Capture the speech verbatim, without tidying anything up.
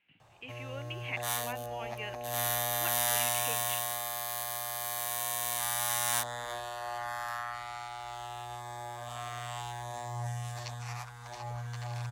If you only had one more year to live, what would you change?